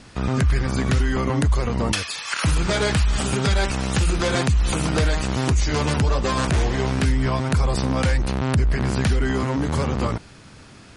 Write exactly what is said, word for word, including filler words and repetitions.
Hepinizi görüyorum yukarıdan et. Süzülerek, süzülerek, süzülerek, süzülerek uçuyorum burada. Oyun dünyanın karasına renk. Hepinizi görüyorum yukarıdan.